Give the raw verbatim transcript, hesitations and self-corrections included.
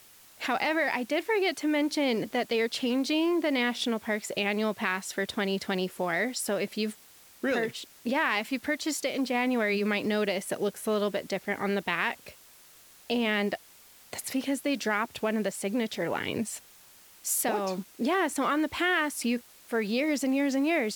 However, I did forget to mention that they are changing the National Parks annual pass for twenty twenty-four. So if you've really, pur- yeah, if you purchased it in January, you might notice it looks a little bit different on the back, and that's because they dropped one of the signature lines. So what? yeah, so on the pass, you for years and years and years,